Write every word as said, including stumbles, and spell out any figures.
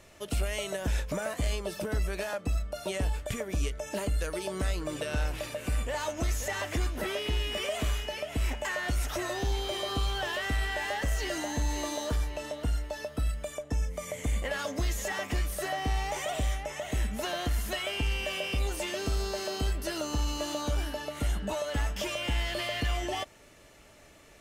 Trainer, my aim is perfect, I, yeah, period, like the reminder. I wish I could be as cruel as you, and I wish I could say the things you do, but I can't, and I won't.